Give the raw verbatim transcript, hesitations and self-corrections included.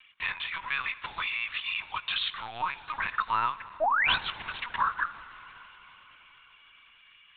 And you really believe he would destroy the Red Cloud? That's Mister Parker.